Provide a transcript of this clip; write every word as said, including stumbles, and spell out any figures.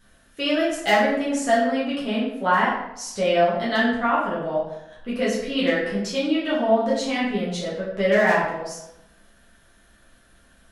Felix, everything suddenly became flat, stale, and unprofitable because Peter continued to hold the championship of bitter apples.